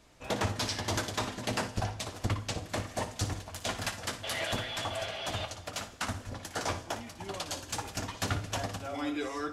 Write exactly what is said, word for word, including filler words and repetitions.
Wind it hard.